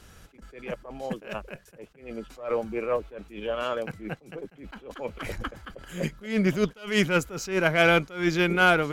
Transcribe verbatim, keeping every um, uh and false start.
pizzeria famosa e quindi mi sparo un birrozzo artigianale, un, un bel pizzone. Quindi tutta vita stasera, caro Antonio Di Gennaro,